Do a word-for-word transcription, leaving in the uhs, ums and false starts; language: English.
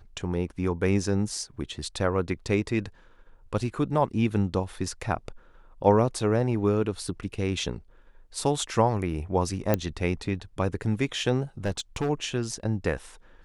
to make the obeisance which his terror dictated, but he could not even doff his cap, or utter any word of supplication, so strongly was he agitated by the conviction that tortures and death